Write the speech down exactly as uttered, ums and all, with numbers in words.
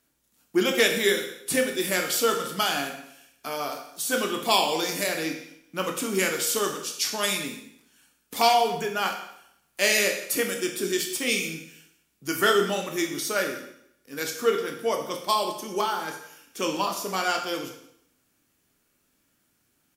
We look at here, Timothy had a servant's mind, uh, similar to Paul. He had a, number two, he had a servant's training. Paul did not add Timothy to his team the very moment he was saved. And that's critically important because Paul was too wise to launch somebody out there that was